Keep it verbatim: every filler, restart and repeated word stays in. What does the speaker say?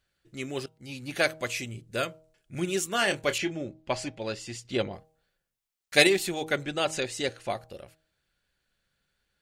не может ни, никак починить, да? Мы не знаем, почему посыпалась система. Скорее всего, комбинация всех факторов.